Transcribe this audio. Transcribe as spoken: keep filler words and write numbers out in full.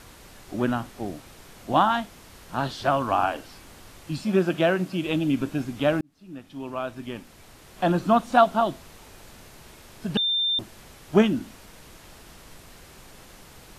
We're not full. Why? I shall rise. You see, there's a guaranteed enemy, but there's a guarantee that you will rise again. And it's not self-help. It's a when?